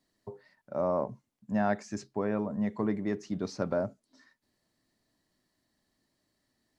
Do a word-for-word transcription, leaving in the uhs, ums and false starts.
uh, nějak si spojil několik věcí do sebe.